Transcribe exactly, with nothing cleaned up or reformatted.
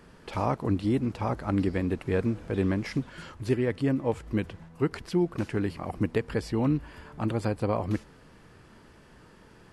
Tag und jeden Tag angewendet werden bei den Menschen. Und sie reagieren oft mit Rückzug, natürlich auch mit Depressionen, andererseits aber auch mit